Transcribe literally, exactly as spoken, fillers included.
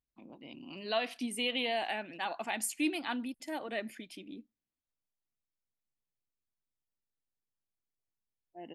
Mal überlegen. Läuft die Serie ähm, auf einem Streaming-Anbieter oder im Free-T V?